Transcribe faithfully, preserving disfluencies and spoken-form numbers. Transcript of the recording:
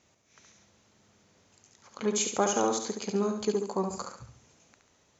включи пожалуйста кино кинг конг